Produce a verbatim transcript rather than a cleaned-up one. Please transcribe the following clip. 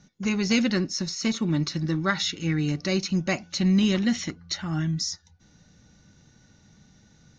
There was evidence of settlement in the Rush area dating back to Neolithic times.